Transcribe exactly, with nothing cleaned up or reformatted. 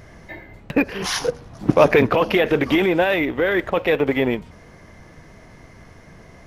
Fucking cocky at the beginning, eh? Very cocky at the beginning.